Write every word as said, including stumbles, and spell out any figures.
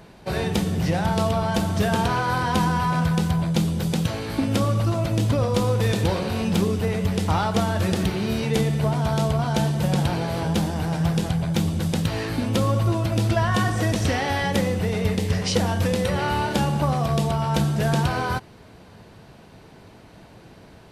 নতুন করে বন্ধুদের আবার ফিরে পাওয়াটা, নতুন ক্লাসে স্যারেদের সাথে